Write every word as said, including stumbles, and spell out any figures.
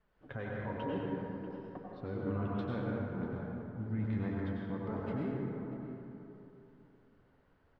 K positive. So when I turn, reconnect my battery,